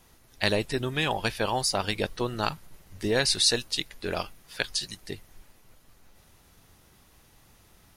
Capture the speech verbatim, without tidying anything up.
Elle a été nommée en référence à Rigatona, déesse celtique de la fertilité.